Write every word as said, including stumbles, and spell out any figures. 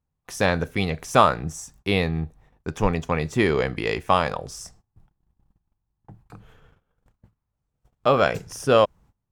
and the Phoenix Suns in the twenty twenty-two N B A Finals. Alright, so